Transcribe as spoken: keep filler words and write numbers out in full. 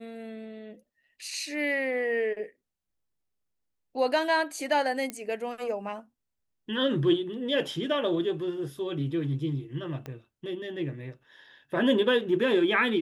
嗯，是我刚刚提到的那几个中有吗？那你不赢，你要提到了，我就不是说你就已经赢了嘛，对吧？那那那个没有，反正你不要你不要有压力，